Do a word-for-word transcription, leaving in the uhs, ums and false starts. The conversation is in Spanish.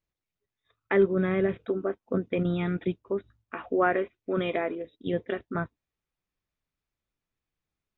Algunas de las tumbas contenían ricos ajuares funerarios y otras más.